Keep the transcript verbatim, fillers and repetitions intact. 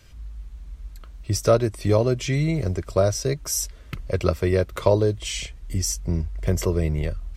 He studied theology and the classics at Lafayette College, Easton, Pennsylvania.